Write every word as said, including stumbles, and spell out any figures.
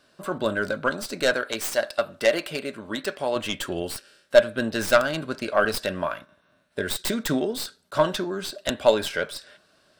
for Blender that brings together a set of dedicated retopology tools that have been designed with the artist in mind. There's two tools, contours and polystrips,